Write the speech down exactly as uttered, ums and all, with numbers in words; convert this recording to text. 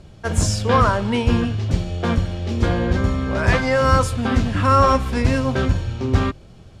That's what I need. When you ask me how I feel,